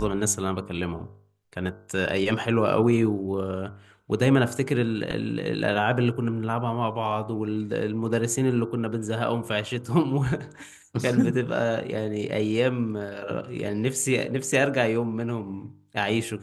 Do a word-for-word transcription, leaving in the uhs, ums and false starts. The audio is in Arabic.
معظم الناس اللي انا بكلمهم. كانت ايام حلوه قوي و... ودايما افتكر ال... ال... الالعاب اللي كنا بنلعبها مع بعض والمدرسين اللي كنا بنزهقهم في عيشتهم و... كان بتبقى يعني ايام، يعني نفسي نفسي ارجع يوم منهم اعيشه